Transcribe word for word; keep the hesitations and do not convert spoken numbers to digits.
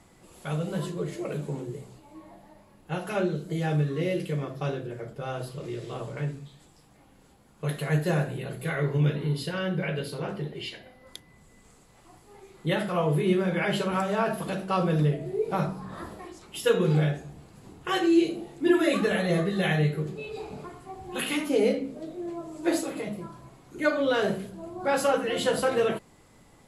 بعض الناس يقول شو لكم الليل؟ أقل قيام الليل كما قال ابن عباس رضي الله عنه ركعتان يركعهما الإنسان بعد صلاة العشاء يقرأ فيهما بعشر آيات فقد قام الليل. ها ايش تقول بعد؟ هذه من ما يقدر عليها بالله عليكم؟ ركعتين بس، ركعتين قبل لا بعد صلاة العشاء صلي ركعتين.